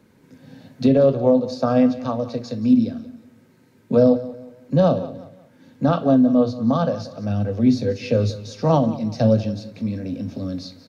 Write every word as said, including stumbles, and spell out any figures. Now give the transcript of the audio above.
Ditto the world of science, politics, and media. Well, no, not when the most modest amount of research shows strong intelligence community influence.